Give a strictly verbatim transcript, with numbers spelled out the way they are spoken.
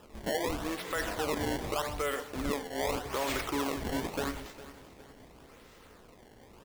Always respectful and achter your voice on the cooling system.